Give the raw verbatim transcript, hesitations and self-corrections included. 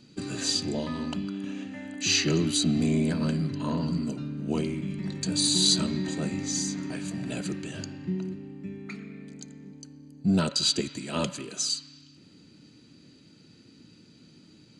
This long shows me I'm on the way to someplace I've never been. Not to state the obvious.